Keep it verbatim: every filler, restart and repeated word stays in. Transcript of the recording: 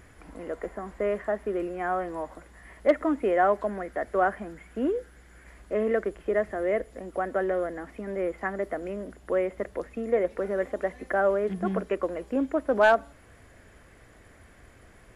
en lo que son cejas y delineado en ojos. ¿Es considerado como el tatuaje en sí? Es lo que quisiera saber. En cuanto a la donación de sangre, también puede ser posible después de haberse practicado esto, uh-huh. porque con el tiempo esto va